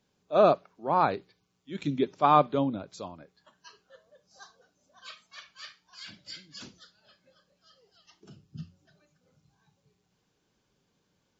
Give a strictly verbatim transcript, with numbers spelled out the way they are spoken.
up right, you can get five donuts on it.